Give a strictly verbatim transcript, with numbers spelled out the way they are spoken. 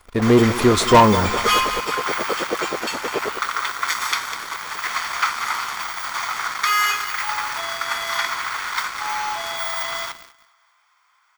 It made him feel stronger.